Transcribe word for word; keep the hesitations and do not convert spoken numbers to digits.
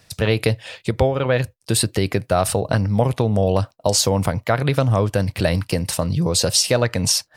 spreken, geboren werd tussen tekentafel en mortelmolen als zoon van Carly van Hout en kleinkind van Jozef Schellekens.